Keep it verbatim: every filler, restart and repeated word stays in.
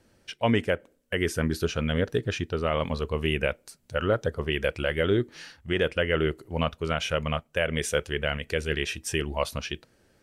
És amiket egészen biztosan nem értékesít az állam, azok a védett területek, a védett legelők. Védett legelők vonatkozásában a természetvédelmi kezelési célú hasznosít